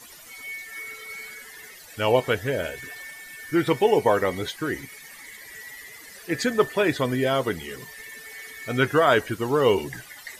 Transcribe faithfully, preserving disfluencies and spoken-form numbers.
Now up ahead, there's a boulevard on the street. It's in the place on the avenue, and the drive to the road.